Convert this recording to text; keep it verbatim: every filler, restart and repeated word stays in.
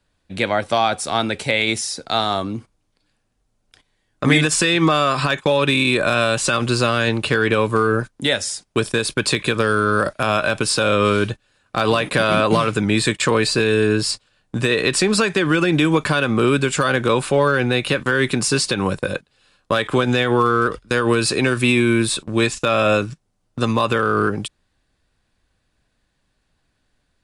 give our thoughts on the case. Um, I mean, we, the same uh, high-quality uh, sound design carried over. Yes. With this particular uh, episode. I like uh, a lot of the music choices. The, it seems like they really knew what kind of mood they're trying to go for, and they kept very consistent with it. Like when there were there was interviews with uh, the mother.